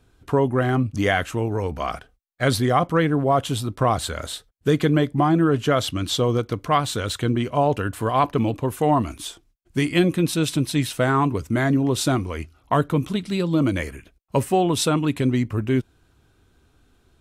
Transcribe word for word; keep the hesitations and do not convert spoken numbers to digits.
program the actual robot. As the operator watches the process, they can make minor adjustments so that the process can be altered for optimal performance. The inconsistencies found with manual assembly are completely eliminated. A full assembly can be produced.